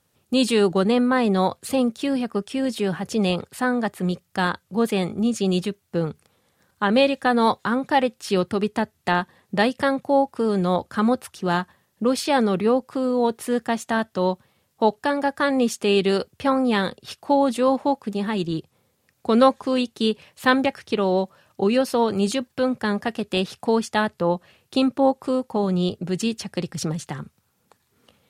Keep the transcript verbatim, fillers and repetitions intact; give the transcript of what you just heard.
にじゅうごねんまえのせんきゅうひゃくきゅうじゅうはちねんさんがつみっか午前にじにじゅっぷん、アメリカのアンカレッジを飛び立った大韓航空の貨物機はロシアの領空を通過した後、北韓が管理している平壌飛行情報区に入り、この空域さんびゃくキロをおよそにじゅっぷんかんかけて飛行した後、金浦空港に無事着陸しました。